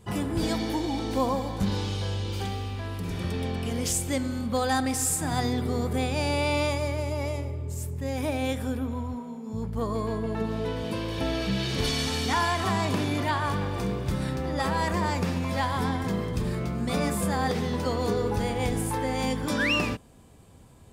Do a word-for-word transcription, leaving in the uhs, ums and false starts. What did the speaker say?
Che mi occupo, che le stembola me salgo de este grupo. La la ira, la la ira, me salgo de este grupo.